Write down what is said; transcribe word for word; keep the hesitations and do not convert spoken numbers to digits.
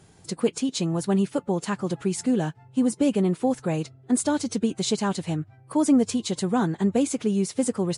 to quit teaching was when he football tackled a preschooler. He was big and in fourth grade, and started to beat the shit out of him, causing the teacher to run and basically use physical restraint